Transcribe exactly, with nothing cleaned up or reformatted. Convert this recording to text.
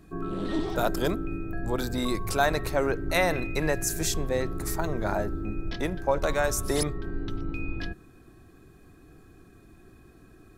Da drin wurde die kleine Carol Ann in der Zwischenwelt gefangen gehalten. In Poltergeist, dem